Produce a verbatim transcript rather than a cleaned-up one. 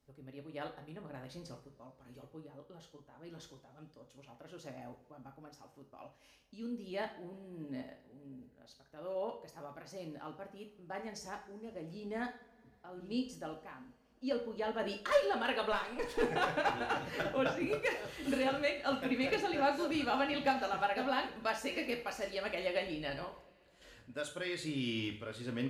Jo que Maria Pujal, a mi no m'agrada gens el futbol, però jo el Pujal l'escoltava i l'escoltàvem tots, vosaltres ho sabeu, quan va començar el futbol. I un dia un, un espectador que estava present al partit va llançar una gallina al mig del camp. I el Pujal va dir, ai, la Marga Blanc! O sigui que realment el primer que se li va acudir va venir al camp de la Marga Blanc va ser que què passaria amb aquella gallina, no? Després, i precisament